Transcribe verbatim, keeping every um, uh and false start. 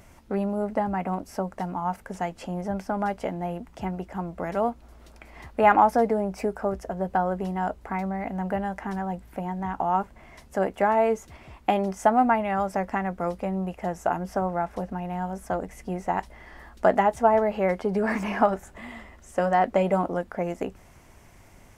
remove them. I don't soak them off because I change them so much and they can become brittle. But yeah, I'm also doing two coats of the Bella Vita primer, and I'm going to kind of like fan that off so it dries. And some of my nails are kind of broken because I'm so rough with my nails, so excuse that. But that's why we're here, to do our nails so that they don't look crazy.